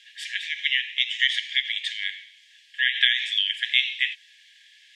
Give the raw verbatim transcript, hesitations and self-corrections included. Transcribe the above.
especially when you introduce a puppy to a brand day to life. And, and